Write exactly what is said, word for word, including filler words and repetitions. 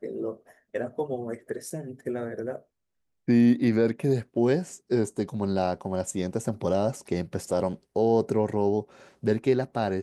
que lo- era como estresante, la verdad. Sí, y ver que después, este, como en la, como en las siguientes temporadas, que empezaron otro robo, ver que él aparecía